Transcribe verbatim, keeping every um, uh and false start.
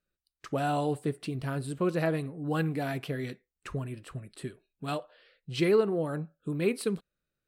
twelve, fifteen times, as opposed to having one guy carry it twenty to twenty-two. Well, Jaylen Warren, who made some